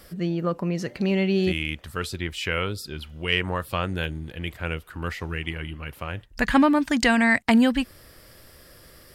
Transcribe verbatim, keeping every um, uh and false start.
the local music community. The diversity of shows is way more fun than any kind of commercial radio you might find. Become a monthly donor and you'll be